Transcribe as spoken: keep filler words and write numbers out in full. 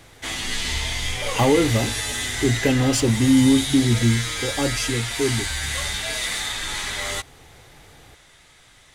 However, it can also be used with the hardshell cable.